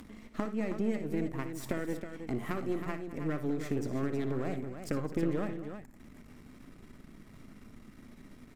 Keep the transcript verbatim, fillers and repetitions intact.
how the idea of impact started, and how the impact revolution is already underway. So I hope you enjoy.